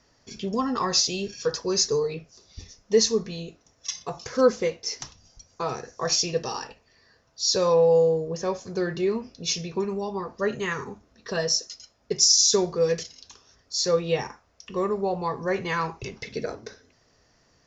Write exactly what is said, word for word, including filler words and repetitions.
if you want an R C for Toy Story, this would be a perfect uh, R C to buy. So, without further ado, you should be going to Walmart right now, because it's so good. So, yeah, go to Walmart right now and pick it up.